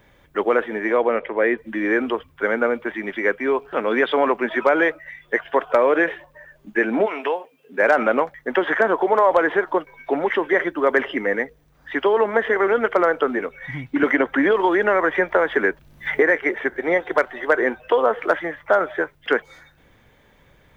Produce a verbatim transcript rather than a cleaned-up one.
lo cual ha significado para nuestro país dividendos tremendamente significativos. Bueno, hoy día somos los principales exportadores del mundo de arándano. Entonces, claro, ¿cómo no va a aparecer con, con muchos viajes Tucapel Jiménez? Si todos los meses hay reunión del Parlamento Andino. Y lo que nos pidió el gobierno de la presidenta Bachelet era que se tenían que participar en todas las instancias.